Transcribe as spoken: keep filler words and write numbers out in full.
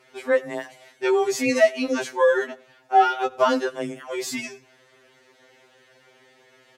is written in. That when we see that English word uh, abundantly, and we see